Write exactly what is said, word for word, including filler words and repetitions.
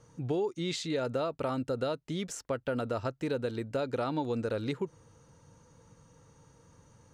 ಬೊಈಷಿಯಾದ ಪ್ರಾಂತದ ಥೀಬ್ಸ್ ಪಟ್ಟಣದ ಹತ್ತಿರದಲ್ಲಿದ್ದ ಗ್ರಾಮವೊಂದರಲ್ಲಿ ಹುಟ್ಟಿದನು.